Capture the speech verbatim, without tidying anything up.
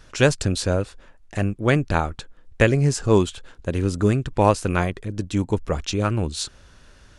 dressed himself, and went out, telling his host that he was going to pass the night at the Duke of Bracciano's.